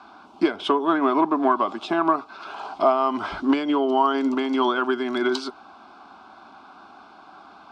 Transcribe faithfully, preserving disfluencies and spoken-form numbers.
Yeah, so anyway, a little bit more about the camera. Um, manual wind, manual everything. It is